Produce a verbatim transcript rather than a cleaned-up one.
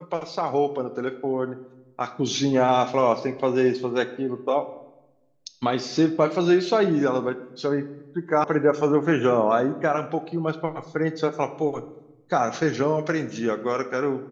passar roupa no telefone, a cozinhar, falar, ó, você tem que fazer isso, fazer aquilo e tal. Mas você vai fazer isso aí, ela vai, você vai ficar, aprender a fazer o feijão. Aí, cara, um pouquinho mais pra frente, você vai falar, pô, cara, feijão eu aprendi, agora eu quero